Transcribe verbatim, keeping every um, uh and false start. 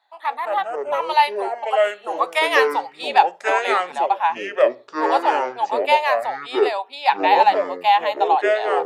ทำถ้าถ้าทำอะไรหนูปกติหนูก็แก้งานส่งพี่แบบเร็วอยู่แล้วป่ะคะหนูก็ส่งหนูก็แก้งานส่งพี่เร็วพี่อยากได้อะไรหนูก็แก้ให้ตลอดอยู่แล้ว